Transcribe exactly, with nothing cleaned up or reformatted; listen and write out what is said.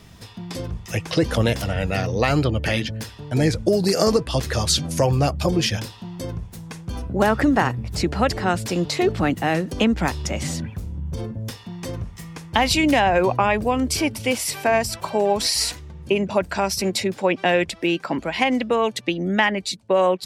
I click on it and I now land on a page, and there's all the other podcasts from that publisher. Welcome back to Podcasting two point oh in Practice. As you know, I wanted this first course in Podcasting two point oh to be comprehensible, to be manageable,